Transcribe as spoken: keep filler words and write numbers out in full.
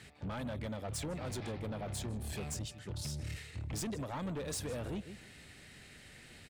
Meiner Generation, also der Generation vierzig plus. Wir sind im Rahmen der S W R